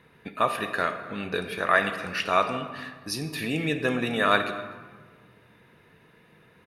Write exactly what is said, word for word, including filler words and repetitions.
In Afrika und den Vereinigten Staaten sind wir mit dem Lineal